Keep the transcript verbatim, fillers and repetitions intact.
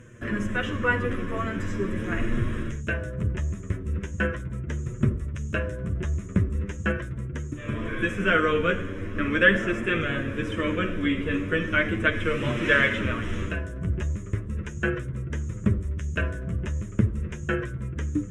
and a special binder component to solidify. This is our robot, and with our system and this robot we can print architecture multi-directional.